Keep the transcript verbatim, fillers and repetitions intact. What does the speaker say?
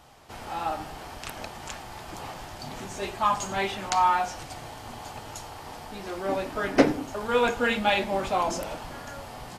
Um, you can see conformation-wise, he's a really pretty, a really pretty made horse also.